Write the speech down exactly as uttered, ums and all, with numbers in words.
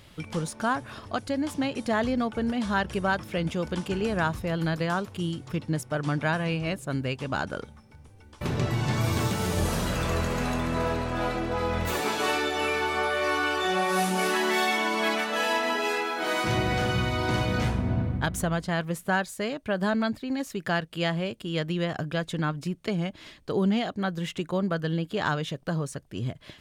पुरस्कार। और टेनिस में इटालियन ओपन में हार के बाद फ्रेंच ओपन के लिए राफेल नडाल की फिटनेस पर मंडरा रहे हैं संदेह के बादल। अब समाचार विस्तार से। प्रधानमंत्री ने स्वीकार किया है कि यदि वह अगला चुनाव जीतते हैं तो उन्हें अपना दृष्टिकोण बदलने की आवश्यकता हो सकती है।